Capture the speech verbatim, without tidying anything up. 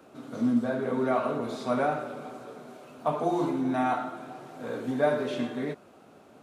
من باب أولى والصلاة أقول إن بلاد الشنقيط